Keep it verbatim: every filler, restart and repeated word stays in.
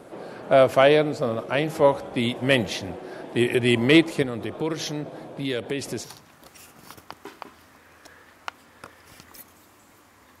äh, feiern, sondern einfach die Menschen, die, die Mädchen und die Burschen, die ihr Bestes